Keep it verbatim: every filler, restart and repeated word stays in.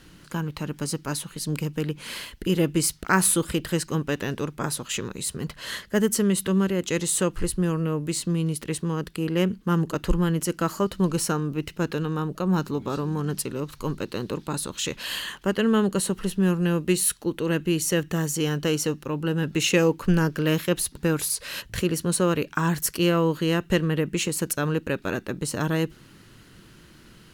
განვითარებაზე პასუხისმგებელი პირების პასუხი დღეს კომპეტენტურ პასუხში მოისმენთ. გადაცემის სტუმარი აჭარის სოფლის მეურნეობის მინისტრის მოადგილე მამუკა თურმანიძე გახლავთ. მოგესალმებით ბატონო მამუკა, მადლობა რომ მონაწილეობთ კომპეტენტურ პასუხში. ბატონო მამუკა, სოფლის მეურნეობის კულტურები ისევ დაზიანდა, ისევ პრობლემები შეუქმნა, გლეხებს ბევრს თხილის მოსავარი არც კი აუღია, ფერმერების შესაწამლი პრეპარატების არაებ